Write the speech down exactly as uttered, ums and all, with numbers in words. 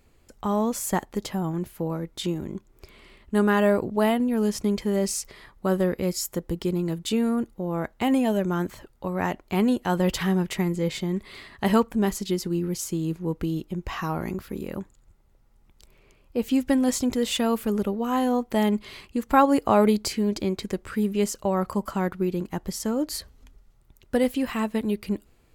all set the tone for June. No matter when you're listening to this, whether it's the beginning of June or any other month or at any other time of transition, I hope the messages we receive will be empowering for you. If you've been listening to the show for a little while, then you've probably already tuned into the previous Oracle card reading episodes. But if you haven't, you can